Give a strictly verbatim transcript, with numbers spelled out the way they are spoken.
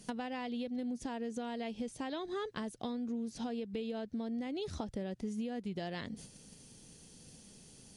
محور علی بن موسی رضا علیه السلام هم از آن روزهای به یاد ماندنی خاطرات زیادی دارند.